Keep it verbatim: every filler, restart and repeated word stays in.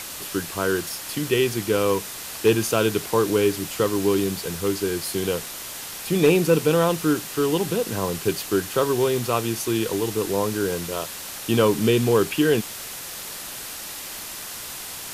Pittsburgh Pirates. Two days ago, they decided to part ways with Trevor Williams and Jose Osuna. Two names that have been around for, for a little bit now in Pittsburgh. Trevor Williams, obviously, a little bit longer and, uh, you know, made more appearances.